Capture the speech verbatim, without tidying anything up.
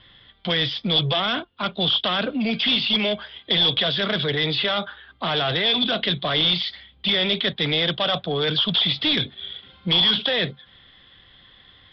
pues nos va a costar muchísimo en lo que hace referencia a la deuda que el país tiene que tener para poder subsistir. Mire usted,